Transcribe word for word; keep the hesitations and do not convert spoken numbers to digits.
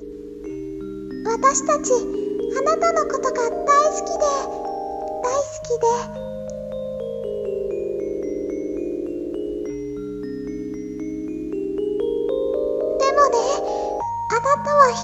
私たちあなたのことが大好きで大好きで。でもね、あなたは一